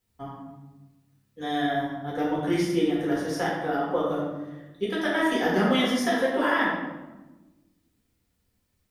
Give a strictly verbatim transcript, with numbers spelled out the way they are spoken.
Nah, agama Kristian yang telah sesat ke apa ke, itu tak nafi agama yang sesat tu Tuhan.